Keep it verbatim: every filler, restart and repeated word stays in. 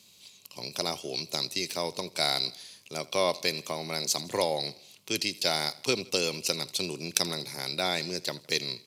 ของกลาโหมตามที่เขาต้องการแล้วก็เป็นกองกำลังสำรองเพื่อที่จะเพิ่มเติมสนับสนุนกำลังทหารได้เมื่อจำเป็น